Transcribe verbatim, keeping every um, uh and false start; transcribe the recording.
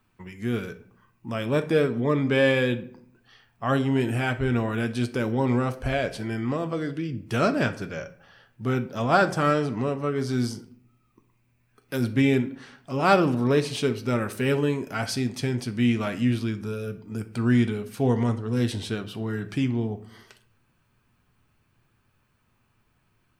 be good. Like, let that one bad argument happen or that just that one rough patch, and then motherfuckers be done after that. But a lot of times, motherfuckers is as being a lot of relationships that are failing. I see tend to be like usually the the three to four month relationships where people